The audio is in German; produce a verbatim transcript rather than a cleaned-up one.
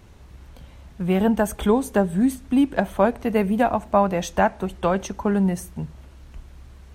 Während das Kloster wüst blieb, erfolgte der Wiederaufbau der Stadt durch deutsche Kolonisten.